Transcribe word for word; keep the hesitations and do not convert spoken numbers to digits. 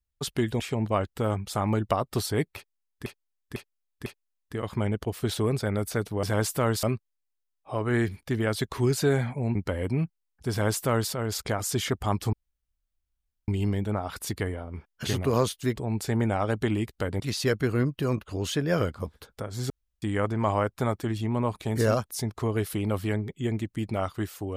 Ausbildung von Walter Samuel Bartosek, die, die, die, die auch meine Professoren seinerzeit waren. Das heißt, als dann habe ich diverse Kurse und beiden, das heißt als, als klassischer Pantomime in den achtziger Jahren. Also genau. Du hast wirklich und Seminare belegt bei den sehr berühmte und große Lehrer gehabt. Das ist die, ja, die man heute natürlich immer noch kennt, ja. Sind Koryphäen auf ihrem, ihrem Gebiet nach wie vor.